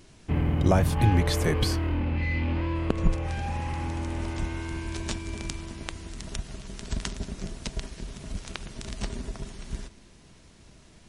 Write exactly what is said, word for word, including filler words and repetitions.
Live in Mixtapes.